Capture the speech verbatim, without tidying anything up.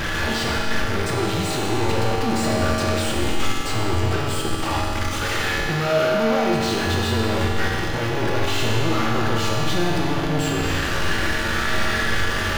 看一下那个这个遗址如果在地上的这个属于称为鱼跟属啊。那么另外一集呢，就是呢呃那个熊啊，那个熊天敌公主。